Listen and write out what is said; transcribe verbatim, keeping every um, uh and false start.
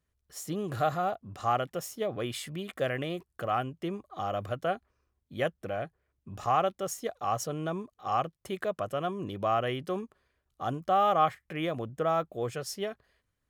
सिङ्घः भारतस्य वैश्वीकरणे क्रान्तिम् आरभत, यत्र भारतस्य आसन्नम् आर्थिकपतनं निवारयितुम् अन्ताराष्ट्रियमुद्राकोषस्य